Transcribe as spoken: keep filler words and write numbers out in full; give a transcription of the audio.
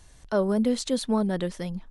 Oh, and there's just one other thing.